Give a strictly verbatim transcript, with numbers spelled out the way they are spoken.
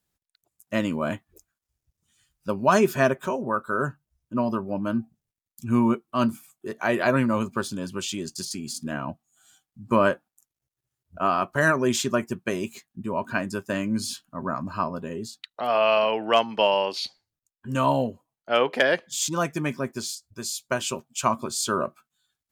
Anyway, the wife had a coworker, an older woman, who un- I, I don't even know who the person is, but she is deceased now. But uh, apparently she'd like to bake and do all kinds of things around the holidays. Oh, rum balls. No. Okay. She liked to make like this this special chocolate syrup